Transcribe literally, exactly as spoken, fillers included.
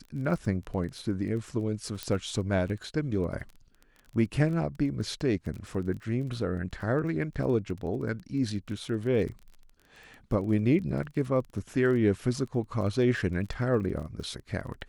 nothing points to the influence of such somatic stimuli. We cannot be mistaken, for the dreams are entirely intelligible and easy to survey. But we need not give up the theory of physical causation entirely on this account.